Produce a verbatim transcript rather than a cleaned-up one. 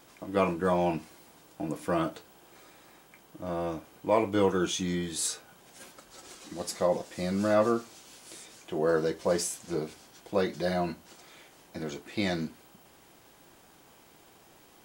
I've got them drawn on the front. Uh, a lot of builders use what's called a pin router, to where they place the plate down and there's a pin